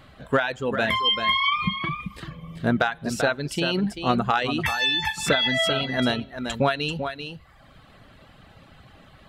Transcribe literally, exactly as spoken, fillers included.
gradual bend, then back to then seventeen, back to seventeen on the high E, seventeen, seventeen, and then and then twenty, twenty,